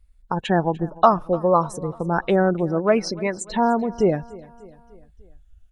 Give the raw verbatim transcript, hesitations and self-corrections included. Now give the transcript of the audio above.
I traveled with awful velocity, for my errand was a race against time with death.